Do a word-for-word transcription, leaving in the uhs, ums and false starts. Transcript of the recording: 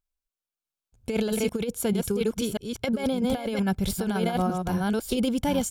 Per la sicurezza di tutti è bene entrare una persona alla volta ed evitare